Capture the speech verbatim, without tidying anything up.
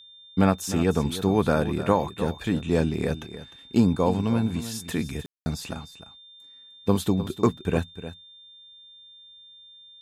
Men att se dem stå där i raka, prydliga led ingav honom en viss trygghetskänsla. De stod upprätt